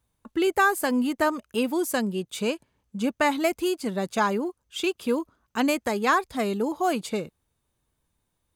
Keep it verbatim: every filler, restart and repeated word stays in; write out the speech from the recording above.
કપ્લિતા સંગીતમ એવું સંગીત છે જે પહેલેથી જ રચાયું, શીખ્યું અને તૈયાર થયેલું હોય છે.